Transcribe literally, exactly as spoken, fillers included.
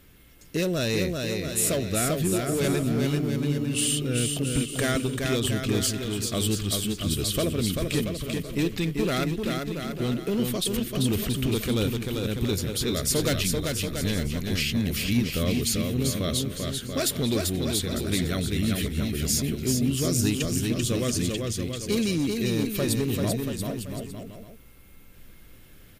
Ela é, ela é saudável, saudável ou ela é menos uh, complicada do que as outras, as outras frituras? Fala para mim, porque, porque eu tenho por hábito, quando eu não faço fritura, fritura aquela, aquela, por exemplo, sei lá, salgadinho, salgadinho, né, uma coxinha frita, algo assim, eu não faço. Mas quando eu vou, sei lá, grelhar um bife, alguma coisa assim, eu uso azeite, eu prefiro usar o azeite. Ele é, faz menos mal?